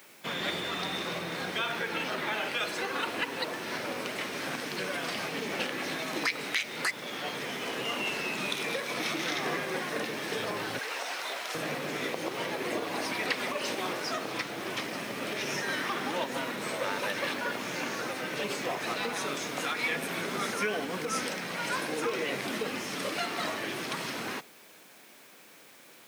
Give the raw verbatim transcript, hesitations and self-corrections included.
只有我们不行。